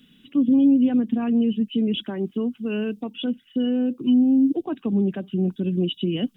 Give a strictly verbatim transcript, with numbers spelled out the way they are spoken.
To zmieni diametralnie życie mieszkańców poprzez układ komunikacyjny, który w mieście jest.